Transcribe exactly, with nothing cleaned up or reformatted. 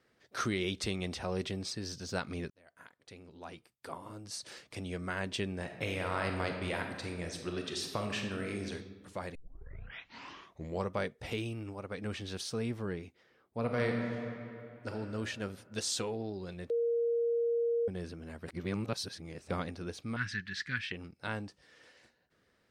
creating intelligences, does that mean that they're acting like gods? Can you imagine that A I might be acting as religious functionaries or providing? What about pain? What about notions of slavery? What about the whole notion of the soul and humanism and everything? We've been got into this massive discussion, and